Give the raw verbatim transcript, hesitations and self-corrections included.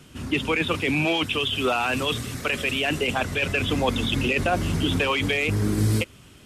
y es por eso que muchos ciudadanos preferían dejar perder su motocicleta, y usted hoy ve